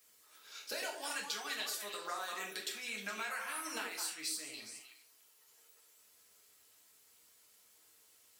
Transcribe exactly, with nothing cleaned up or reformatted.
They don't want to join us for the ride in between, no matter how nice we seem.